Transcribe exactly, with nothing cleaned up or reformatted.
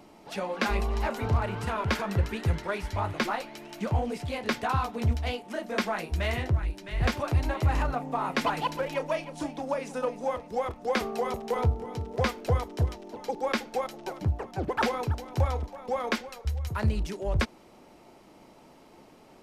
Your life, everybody time come to be embraced by the light. You're only scared to die when you ain't living right, man. And putting up a hell of a fight. Pay your way to the ways that work, work, work, work, work, work, work, work, work, work, work, work, work. I need you all to